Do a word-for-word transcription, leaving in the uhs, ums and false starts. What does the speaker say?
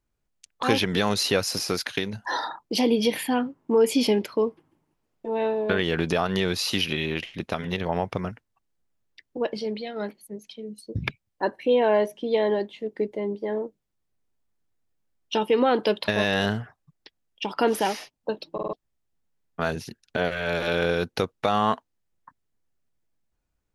Après, Ah, j'aime bien aussi Assassin's Creed. j'allais dire ça. Moi aussi, j'aime trop. Ouais, ouais, Euh, ouais. Il y a le dernier aussi, je l'ai je l'ai terminé, il est vraiment pas mal. Ouais, j'aime bien Assassin's Creed aussi. Après, euh, est-ce qu'il y a un autre jeu que t'aimes bien? Genre, fais-moi un top trois. Euh, Genre comme ça. Top trois. Vas-y. Euh, top un.